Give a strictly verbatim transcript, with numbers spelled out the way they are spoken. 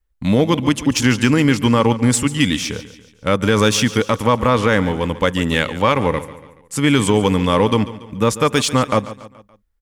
Могут быть учреждены международные судилища, а для защиты от воображаемого нападения варваров цивилизованным народам достаточно от...